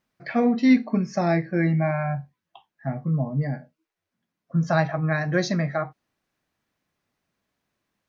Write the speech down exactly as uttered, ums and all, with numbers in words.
เท่าที่คุณทรายเคยมาหาคุณหมอเนี่ยคุณทรายทำงานด้วยใช่ไหมครับ